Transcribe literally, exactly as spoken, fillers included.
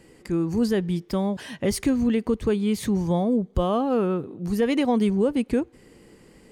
Que vos habitants, est-ce que vous les côtoyez souvent ou pas? Vous avez des rendez-vous avec eux?